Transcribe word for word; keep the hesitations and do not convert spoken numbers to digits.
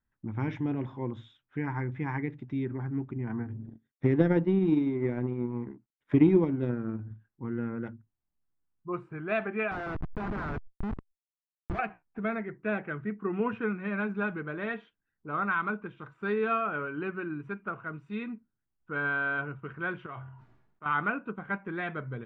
ما فيهاش ملل خالص، فيها حاجة، فيها حاجات كتير الواحد ممكن يعملها. هي اللعبة دي يعني فري ولا ولا لا؟ بص اللعبه دي انا أنا وقت ما انا جبتها كان في بروموشن، هي نازله ببلاش لو انا عملت الشخصيه ليفل ستة وخمسين في في خلال شهر، فعملته فخدت اللعبه ببلاش.